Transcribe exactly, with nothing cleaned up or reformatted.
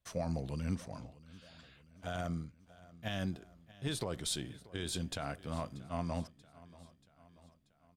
formal than informal. Um, and his legacy is intact, not, not,